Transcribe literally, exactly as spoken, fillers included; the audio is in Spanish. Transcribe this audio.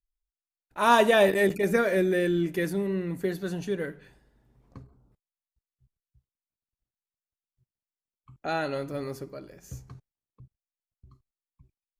Ah, ya, el, el que es, de- el, el que es un first person shooter. Ah, no, entonces no sé cuál es.